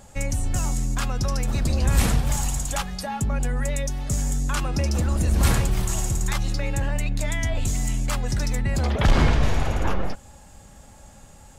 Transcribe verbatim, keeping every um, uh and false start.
I'ma go and get behind. Drop the top on the rib. I'ma make it lose his mind. I just made a hundred K. It was quicker than a